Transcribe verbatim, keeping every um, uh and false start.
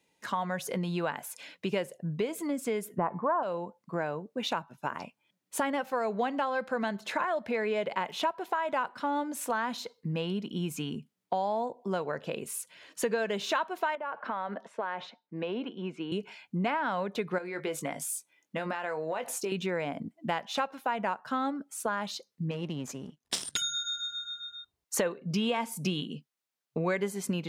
commerce in the U S because businesses that grow, grow with Shopify. Sign up for a one dollar per month trial period at shopify.com slash made easy, all lowercase. So go to shopify.com slash made easy now to grow your business, no matter what stage you're in. That's shopify.com slash made easy. So D S D, where does this need to